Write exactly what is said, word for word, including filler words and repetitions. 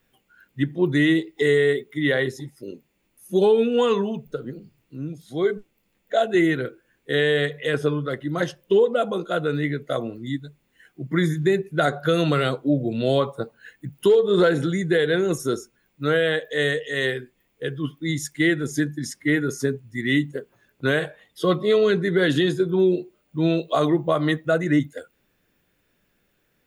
de poder é, criar esse fundo. Foi uma luta, viu? Não foi brincadeira é, essa luta aqui, mas toda a bancada negra estava unida. O presidente da Câmara, Hugo Mota, e todas as lideranças, não é, é, é, é do esquerda, centro-esquerda, centro-direita, né? Só tinha uma divergência do, do agrupamento da direita.